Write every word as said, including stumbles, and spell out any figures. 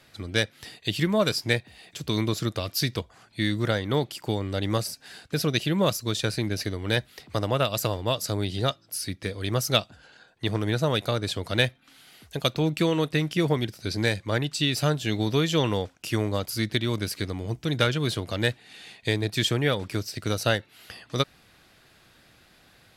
ですので、昼間はですね、ちょっと運動すると暑いというぐらいの気候になります。ですので昼間は過ごしやすいんですけどもね、まだまだ朝晩は寒い日が続いておりますが、日本の皆さんはいかがでしょうかね。なんか東京の天気予報を見るとですね、毎日さんじゅうごど以上の気温が続いているようですけども、本当に大丈夫でしょうかね。えー、熱中症にはお気をつけください。